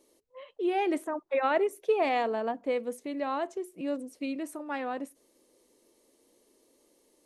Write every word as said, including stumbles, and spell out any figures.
E eles são maiores que ela. Ela teve os filhotes e os filhos são maiores.